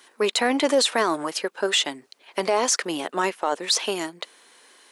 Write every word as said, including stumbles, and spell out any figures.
Return to this realm with your potion, and ask me at my father's hand.